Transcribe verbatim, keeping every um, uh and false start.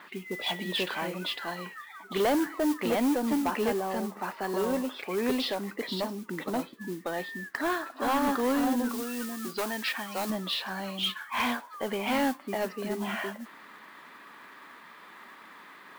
Spiegelstreif, glänzend, glänzend, Wasserlauf, Wasserlauf, fröhlich, Knospen, Knospen brechen, Grasrasen, grünen, grünen, Sonnenschein, Sonnenschein, herzerwärmend,